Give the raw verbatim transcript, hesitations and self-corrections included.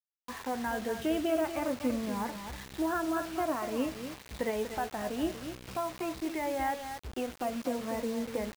Ronaldo J. Vera R. Junior, Muhammad Ferrari, Bray Fatari, Taufik Hidayat, Irfan Jauhari, dan